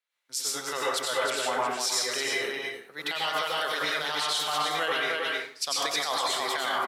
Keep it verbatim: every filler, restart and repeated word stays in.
This is the code Spectres wanted to see updated. Every time I thought everything in the house was finally ready, something else was found.